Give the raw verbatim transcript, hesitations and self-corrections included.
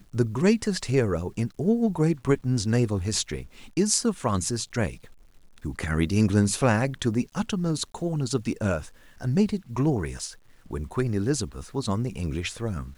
The greatest hero in all Great Britain's naval history is Sir Francis Drake, who carried England's flag to the uttermost corners of the earth and made it glorious when Queen Elizabeth was on the English throne.